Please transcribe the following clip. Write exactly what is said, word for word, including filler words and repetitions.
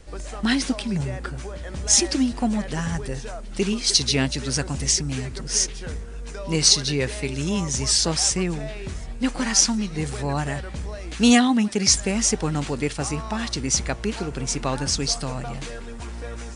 Mais do que nunca, sinto-me incomodada, triste diante dos acontecimentos. Neste dia feliz e só seu, meu coração me devora. Minha alma entristece por não poder fazer parte desse capítulo principal da sua história.